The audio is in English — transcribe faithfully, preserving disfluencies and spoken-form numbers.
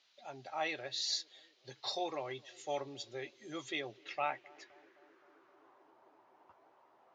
and iris, the choroid forms the uveal tract.